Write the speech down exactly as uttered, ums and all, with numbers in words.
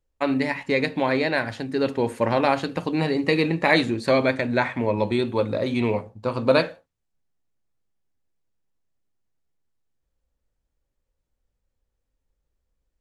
عندها احتياجات معينة عشان تقدر توفرها لها عشان تاخد منها الإنتاج اللي أنت عايزه، سواء بقى كان لحم ولا بيض ولا أي نوع. أنت واخد بالك؟